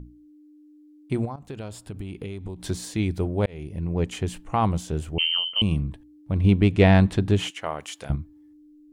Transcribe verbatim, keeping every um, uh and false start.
He wanted us to be able to see the way in which his promises were redeemed when he began to discharge them.